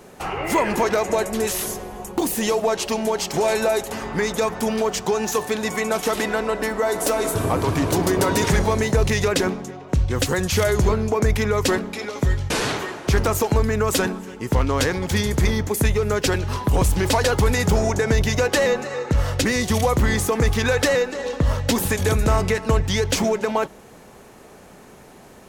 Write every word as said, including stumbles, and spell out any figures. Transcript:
Vampire badness. Pussy you watch too much Twilight. Me have too much guns, so fi live in a cabin and not the right size. I thought it two in a the clip of me a kill them. Your friend try run but me kill a friend. Shit a something me no send. If I no M V P, pussy you no trend. Plus me fire twenty-two, them me kill you then. Me you a priest, so me kill you then. Pussy them now get no date through them a